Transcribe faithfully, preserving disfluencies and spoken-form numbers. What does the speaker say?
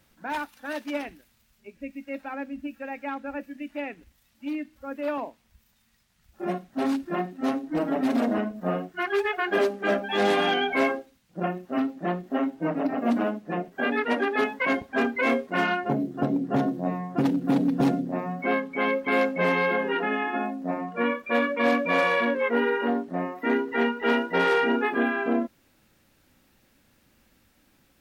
Marche indienne, exécutée par la musique de la garde républicaine, disque Odéon.